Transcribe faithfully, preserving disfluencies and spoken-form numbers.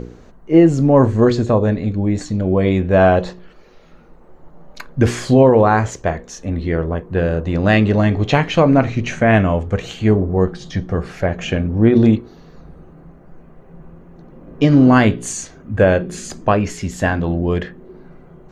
is more versatile than Egoist in a way that the floral aspects in here, like the the ylang ylang, which actually I'm not a huge fan of, but here works to perfection, really enlights that spicy sandalwood.